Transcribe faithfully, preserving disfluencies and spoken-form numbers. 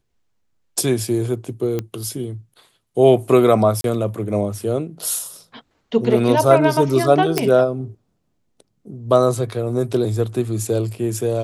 Sí, sí, ese tipo de, pues sí. O programación, la programación. ¿Tú En crees que la unos años, en dos programación años también? ya van a sacar una inteligencia artificial que sea